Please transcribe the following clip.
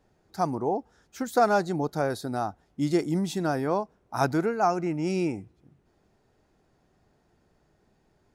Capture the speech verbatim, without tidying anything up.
못함으로 출산하지 못하였으나 이제 임신하여 아들을 낳으리니.